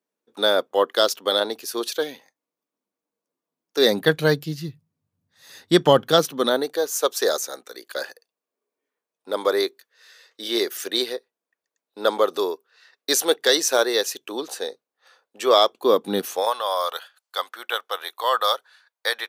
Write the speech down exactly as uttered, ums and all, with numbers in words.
اپنا pod cost بنانے کی سوچ رہے ہیں تو اینکر ٹرائی کیجیے. یہ پوڈ کاسٹ بنانے کا سب سے آسان طریقہ ہے. نمبر ایک، یہ فری ہے. نمبر دو، اس میں کئی سارے ایسے ٹولز ہیں جو آپ کو اپنے فون اور کمپیوٹر پر ریکارڈ اور ایڈٹ